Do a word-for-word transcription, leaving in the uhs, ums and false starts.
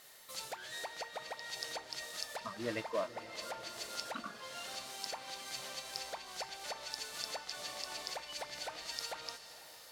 เรียนเล็กกว่า